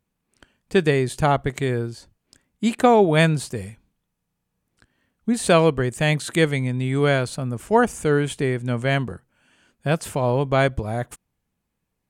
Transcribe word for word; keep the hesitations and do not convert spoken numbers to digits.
Today's topic is Eco Wednesday. We celebrate Thanksgiving in the U S on the fourth Thursday of November. That's followed by Black Friday.